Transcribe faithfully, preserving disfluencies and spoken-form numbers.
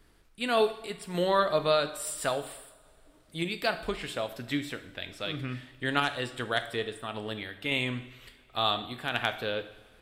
You know, it's more of a self... You, you got to push yourself to do certain things. Like, mm-hmm. you're not as directed. It's not a linear game. Um, you kind of have to